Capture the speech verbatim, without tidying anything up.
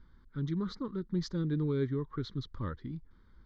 And you must not let me stand in the way of your Christmas party.